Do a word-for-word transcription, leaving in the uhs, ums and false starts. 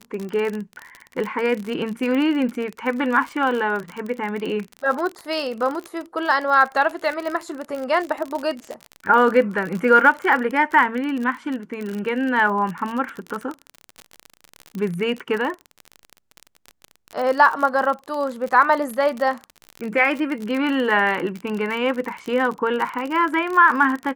بتنجان، الحاجات دي. انتي قوليلي، انتي بتحبي المحشي ولا بتحبي تعملي ايه؟ بموت فيه بموت فيه بكل انواع. بتعرفي تعملي محشي البتنجان؟ بحبه جدا. اه جدا. انتي جربتي قبل كده تعملي المحشي البتنجان وهو محمر في الطاسه بالزيت كده؟ آه لا ما جربتوش. بيتعمل ازاي ده؟ انتي عادي بتجيبي ال- البتنجانية بتحشيها وكل حاجة زي ما ما